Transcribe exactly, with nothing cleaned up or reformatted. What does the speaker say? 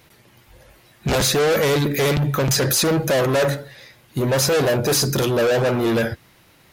Nació el en Concepción Tarlac y más adelante se trasladó a Manila.